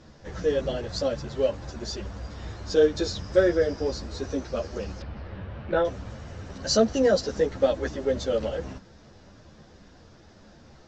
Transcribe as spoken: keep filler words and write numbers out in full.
A clear line of sight as well to the sea. So just very, very important to think about wind. Now, something else to think about with your wind turbine